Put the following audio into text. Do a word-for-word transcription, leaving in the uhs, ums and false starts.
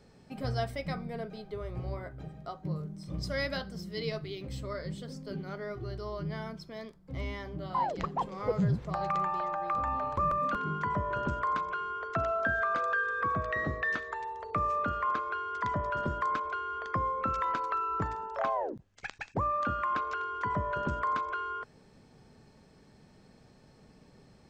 because I think I'm gonna be doing more uploads. Sorry about this video being short, it's just another little announcement, and uh, yeah, tomorrow there's probably gonna be a